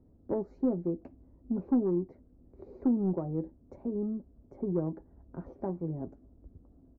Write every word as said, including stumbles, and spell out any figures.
bolsiefig, nghlwyd, llwyngwair, teim, taeog a llawliad.